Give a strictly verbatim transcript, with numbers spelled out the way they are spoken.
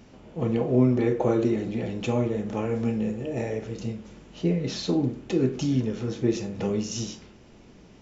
on your own very quietly and you enjoy the environment and everything here is so dirty in the first place and noisy